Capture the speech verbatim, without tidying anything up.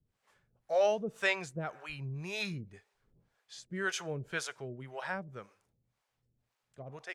All the things that we need, spiritual and physical, we will have them. God will take